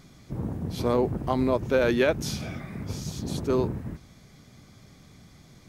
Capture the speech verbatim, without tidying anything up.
So I'm not there yet. Still